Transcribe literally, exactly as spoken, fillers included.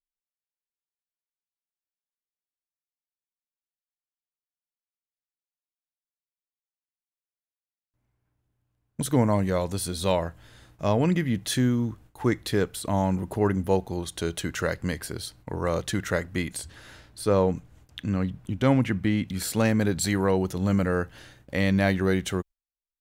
What's going on, y'all? This is Czar. Uh, I want to give you two quick tips on recording vocals to two-track mixes or uh, two-track beats. So, you know, you're done with your beat, you slam it at zero with the limiter, and now you're ready to